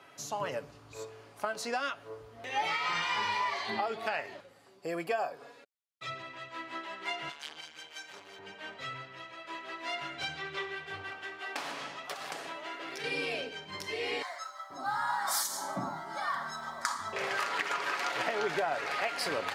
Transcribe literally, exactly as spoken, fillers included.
Science. Fancy that? Yeah! OK, here we go. Three, two, one, go! There we go. Excellent.